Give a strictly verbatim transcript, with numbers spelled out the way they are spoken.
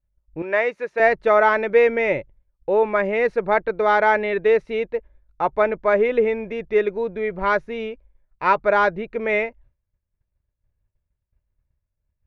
उन्नैस सए चौरानबेमे, ओ महेश भट्ट द्वारा निर्देशित अपन पहिल हिन्दी तेलुगु द्विभाषी आपराधिकमे